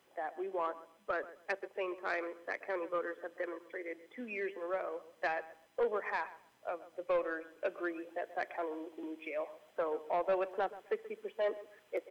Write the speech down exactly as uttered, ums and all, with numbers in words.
that we want. But at the same time, Sac County voters have demonstrated two years in a row that over half of the voters agree that Sac County needs a new jail. So although it's not sixty percent, it's